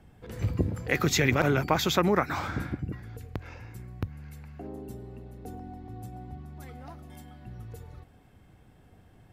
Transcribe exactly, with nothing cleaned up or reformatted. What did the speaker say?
Eccoci arrivati al passo Salmurano.